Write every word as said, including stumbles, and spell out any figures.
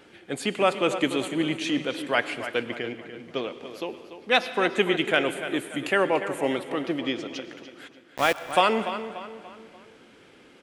And C plus plus gives us really cheap abstractions that we can build up. So yes, productivity kind of, if we care about performance, productivity is a check. Right? Fun.